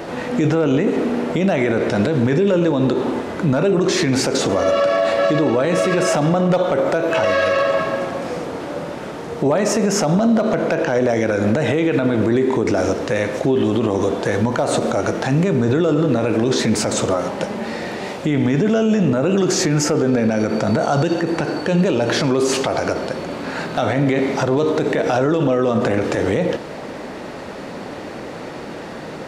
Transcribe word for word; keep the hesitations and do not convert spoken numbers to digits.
ಇದರಲ್ಲಿ ಏನಾಗಿರುತ್ತೆ ಅಂದರೆ ಮೆದುಳಲ್ಲಿ ಒಂದು ನರಗಳು ಕ್ಷೀಣಿಸೋಕ್ಕೆ ಶುರುವಾಗುತ್ತೆ. ಇದು ವಯಸ್ಸಿಗೆ ಸಂಬಂಧಪಟ್ಟ ಕಾಯಿಲೆ. ವಯಸ್ಸಿಗೆ ಸಂಬಂಧಪಟ್ಟ ಕಾಯಿಲೆ ಆಗಿರೋದ್ರಿಂದ ಹೇಗೆ ನಮಗೆ ಬಿಳಿ ಕೂದಲಾಗುತ್ತೆ, ಕೂದಲು ಉದುರು ಹೋಗುತ್ತೆ, ಮುಖ ಸುಕ್ಕಾಗುತ್ತೆ, ಹಾಗೆ ಮೆದುಳಲ್ಲೂ ನರಗಳು ಕ್ಷೀಣಿಸೋಕ್ಕೆ ಶುರುವಾಗುತ್ತೆ. ಈ ಮೆದುಳಲ್ಲಿ ನರಗಳು ಕ್ಷೀಣಿಸೋದ್ರಿಂದ ಏನಾಗುತ್ತೆ ಅಂದರೆ ಅದಕ್ಕೆ ತಕ್ಕಂಗೆ ಲಕ್ಷಣಗಳು ಸ್ಟಾರ್ಟ್ ಆಗುತ್ತೆ. ನಾವು ಹೆಂಗೆ ಅರವತ್ತಕ್ಕೆ ಅರಳು ಮರಳು ಅಂತ ಹೇಳ್ತೇವೆ,